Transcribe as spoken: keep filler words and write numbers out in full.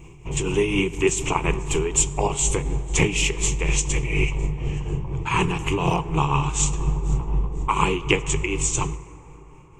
to leave this planet to its ostentatious destiny. And at long last, I get to eat some